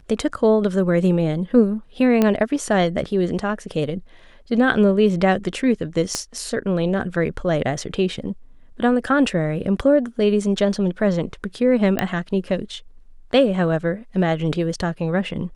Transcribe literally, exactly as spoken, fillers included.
They took hold of the worthy man, who, hearing on every side that he was intoxicated, did not in the least doubt the truth of this certainly not very polite assertion, but on the contrary implored the ladies and gentlemen present to procure him a hackney coach. They, however, imagined he was talking Russian,